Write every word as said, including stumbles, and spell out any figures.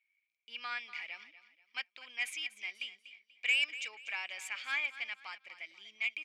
ಇಮಾನ್ ಧರಂ ಮತ್ತು ನಸೀಬ್ನಲ್ಲಿ ಪ್ರೇಮ್ ಚೋಪ್ರಾರ ಸಹಾಯಕನ ಪಾತ್ರದಲ್ಲಿ ನಟಿ